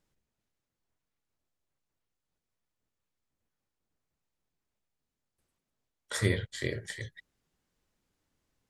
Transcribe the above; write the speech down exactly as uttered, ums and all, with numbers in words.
خير خير خير.